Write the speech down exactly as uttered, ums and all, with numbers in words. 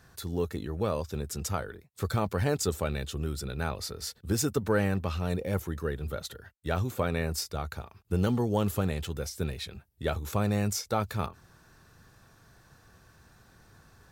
to look at your wealth in its entirety. For comprehensive financial news and analysis, visit the brand behind every great investor, yahoo finance dot com, the number one financial destination, yahoo finance dot com.